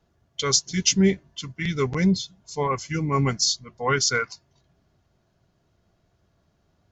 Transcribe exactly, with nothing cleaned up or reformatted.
"Just teach me to be the wind for a few moments," the boy said.